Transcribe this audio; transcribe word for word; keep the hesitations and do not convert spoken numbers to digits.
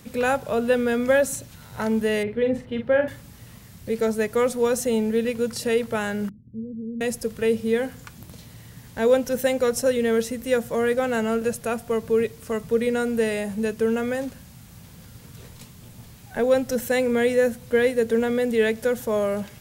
Club, all the members and the greenskeeper, because the course was in really good shape and it was really nice to play here. I want to thank also University of Oregon and all the staff for, put, for putting on the, the tournament. I want to thank Meredith Gray, the tournament director, for